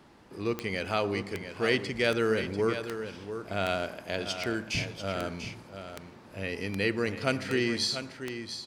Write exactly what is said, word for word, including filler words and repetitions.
looking at how we could pray together and work uh, as church um, in neighboring countries.